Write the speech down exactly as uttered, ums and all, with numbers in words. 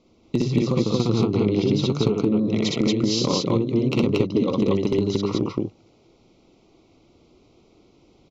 This is because some damages occur in inexperience or incapability of the maintenance crew.